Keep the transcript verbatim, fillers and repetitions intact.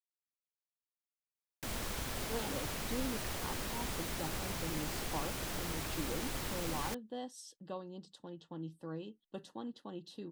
Well, I do have that. It's definitely been the spark and the joy for a lot of this going into twenty twenty-three. But twenty twenty-two